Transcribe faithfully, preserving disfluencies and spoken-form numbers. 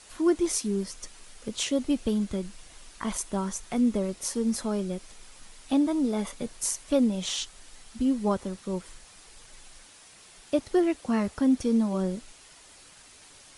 Food is used, it should be painted, as dust and dirt soon soil it, and unless it's finished, be waterproof. It will require continual